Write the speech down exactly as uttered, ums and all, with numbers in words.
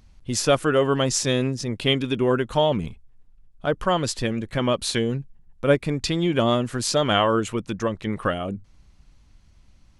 He suffered over my sins and came to the door to call me. I promised him to come up soon, but I continued on for some hours with the drunken crowd.